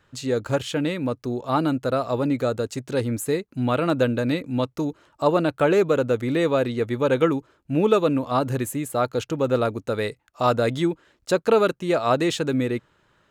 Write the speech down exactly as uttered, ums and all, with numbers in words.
ಜಿಯ ಘರ್ಷಣೆ ಮತ್ತು ಆನಂತರ ಅವನಿಗಾದ ಚಿತ್ರಹಿಂಸೆ, ಮರಣದಂಡನೆ ಮತ್ತು ಅವನ ಕಳೇಬರದ ವಿಲೇವಾರಿಯ ವಿವರಗಳು ಮೂಲವನ್ನು ಆಧರಿಸಿ ಸಾಕಷ್ಟು ಬದಲಾಗುತ್ತವೆ, ಆದಾಗ್ಯೂ ಚಕ್ರವರ್ತಿಯ ಆದೇಶದ ಮೇರೆಗೆ